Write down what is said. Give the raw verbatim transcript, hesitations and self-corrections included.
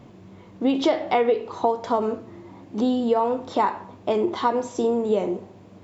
Richard Eric Holttum Lee Yong Kiat and Tham Sien Yen